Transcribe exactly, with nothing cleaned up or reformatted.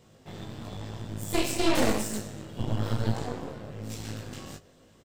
sixty minutes.